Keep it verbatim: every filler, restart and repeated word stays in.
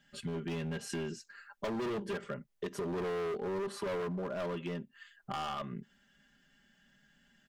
movie, and this is a little different. It's a little a little slower, more elegant. Um,